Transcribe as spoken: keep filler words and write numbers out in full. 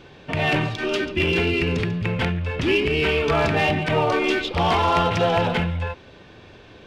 As could be, we were meant for each other.